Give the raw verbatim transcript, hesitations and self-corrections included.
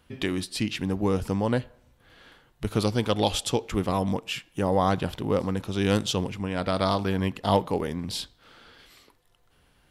do is teach me the worth of money, because I think I'd lost touch with how much, you know, how hard you have to work money, because I earned so much money, I'd had hardly any outgoings.